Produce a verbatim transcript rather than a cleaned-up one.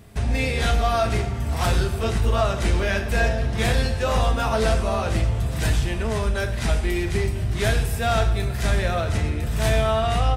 يا غالي عالفطرة قويتك يلدوم على بالي مجنونك حبيبي يا ساكن خيالي خيال